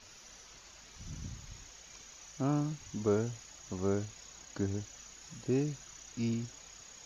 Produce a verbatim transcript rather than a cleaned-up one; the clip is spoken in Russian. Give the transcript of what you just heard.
А, Б, В, Г, Д, И.